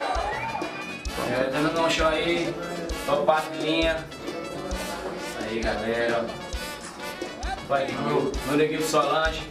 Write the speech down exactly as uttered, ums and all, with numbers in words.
É, dando um show aí, só passo de linha. Aí galera, vai de grupo, meu equipe Solange.